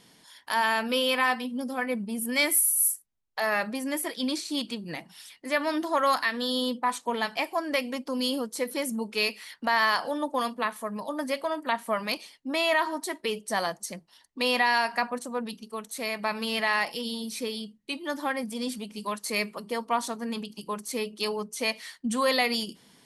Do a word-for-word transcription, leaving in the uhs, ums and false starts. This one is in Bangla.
আহ, মেয়েরা বিভিন্ন ধরনের বিজনেস বিজনেসের ইনিশিয়েটিভ নেয়। যেমন ধরো আমি পাশ করলাম, এখন দেখবে তুমি হচ্ছে ফেসবুকে বা অন্য কোনো প্ল্যাটফর্মে, অন্য যে কোনো প্ল্যাটফর্মে মেয়েরা হচ্ছে পেজ চালাচ্ছে, মেয়েরা কাপড় চোপড় বিক্রি করছে, বা মেয়েরা এই সেই বিভিন্ন ধরনের জিনিস বিক্রি করছে। কেউ প্রসাধনী বিক্রি করছে, কেউ হচ্ছে জুয়েলারি